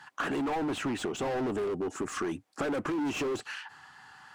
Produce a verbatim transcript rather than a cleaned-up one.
An enormous resource, all available for free. Find our previous shows